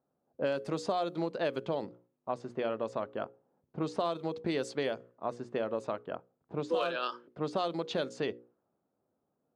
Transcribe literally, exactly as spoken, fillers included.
Eh, Trossard mot Everton, assisterad av Saka. Trossard mot P S V, assisterad av Saka. Trossard, Trossard mot Chelsea.